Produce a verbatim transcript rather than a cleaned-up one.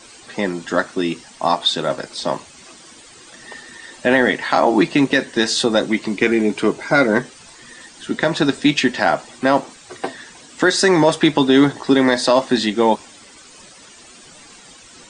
pin directly opposite of it. So at any rate, how we can get this so that we can get it into a pattern is we come to the feature tab. Now, first thing most people do, including myself, is you go